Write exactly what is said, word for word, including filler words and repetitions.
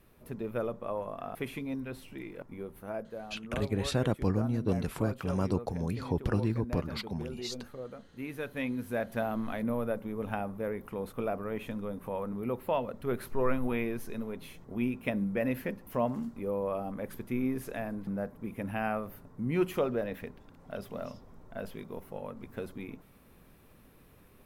regresar a Polonia, donde fue aclamado como hijo pródigo por los comunistas. Mutual benefit as well as we go forward, because we